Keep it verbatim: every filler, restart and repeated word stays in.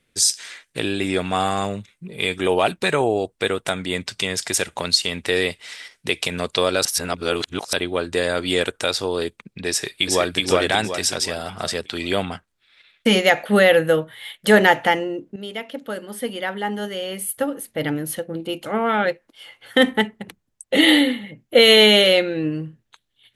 es el idioma eh, global, pero, pero también tú tienes que ser consciente de, de que no todas las escenas van a estar igual de abiertas o de, de ser igual de tolerantes hacia, hacia tu idioma. Sí, de acuerdo. Jonathan, mira que podemos seguir hablando de esto. Espérame un segundito. Ay. Em,